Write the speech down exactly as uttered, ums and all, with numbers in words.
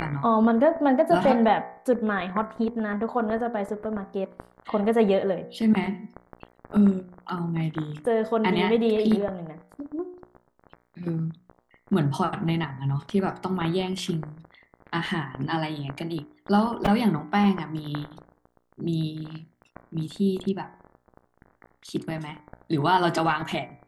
เนาะอ๋อมันก็มันก็จะเป็นแบบจุดหมายฮอตฮิตนะทุกคนก็จะไปซูเปอร์มาร์เก็ตคนก็จะเยอะเลยใช่ไหมเออเอาไงดีเจอคนดีไม่ดีอีกเรื่องหนึ่งนะเออเหมือนพอร์ตในหนังอะเนาะที่แบบต้องมาแย่งชิงอาหารอะไรอย่างเงี้ยกันอีกแล้วแล้วอย่างน้องแป้งอะมีมีมีที่ที่แบบคิดไว้ไหมหรือว่าเราจะวางแผน